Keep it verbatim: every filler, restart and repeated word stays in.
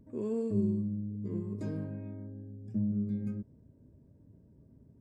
Ooh, ooh, ooh.